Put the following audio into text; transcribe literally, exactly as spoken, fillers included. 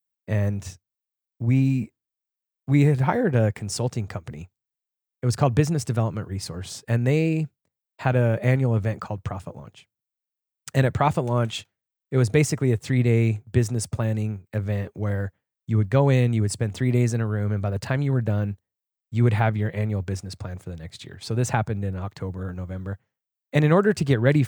and we we had hired a consulting company. It was called Business Development Resource, and they had an annual event called Profit Launch. And at Profit Launch, it was basically a three-day business planning event where you would go in, you would spend three days in a room, and by the time you were done, you would have your annual business plan for the next year. So this happened in October or November. And in order to get ready